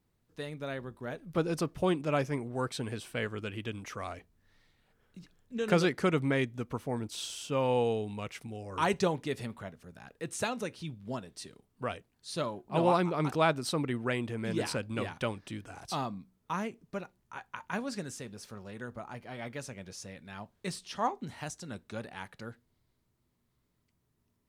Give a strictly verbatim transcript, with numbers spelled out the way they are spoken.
thing that I regret. But it's a point that I think works in his favor that he didn't try. Because no, no, it could have made the performance so much more. I don't give him credit for that. It sounds like he wanted to. Right. So. No, oh well, I'm I, I'm I, glad that somebody reined him in yeah, and said no, yeah. don't do that. Um, I but I I was gonna save this for later, but I I, I guess I can just say it now. Is Charlton Heston a good actor?